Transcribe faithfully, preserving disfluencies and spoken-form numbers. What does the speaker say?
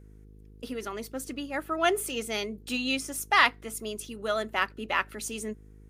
he was only supposed to be here for one season. Do you suspect this means he will in fact be back for season